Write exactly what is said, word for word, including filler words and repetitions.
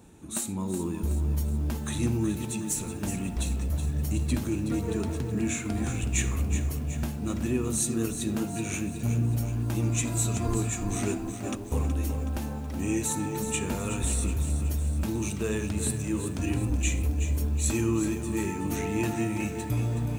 смолою. К нему и птица не летит, и тигр не идет, лишь вижу черт. На древо смерти набежит и мчится прочь уже гордый. Если туча растит, блуждая лист его дремучий, все у ветвей уж ядовит,